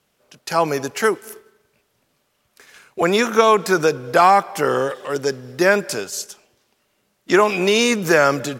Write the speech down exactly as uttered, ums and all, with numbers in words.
to tell me the truth. When you go to the doctor or the dentist, you don't need them to